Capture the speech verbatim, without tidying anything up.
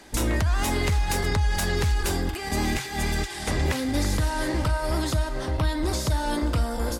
When the sun goes up, when the sun goes